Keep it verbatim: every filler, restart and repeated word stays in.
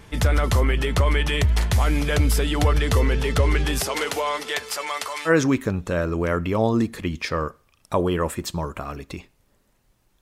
It's a comedy, comedy. And them say you have the comedy, comedy. So me won't get someone come. As far as we can tell, we are the only creature aware of its mortality.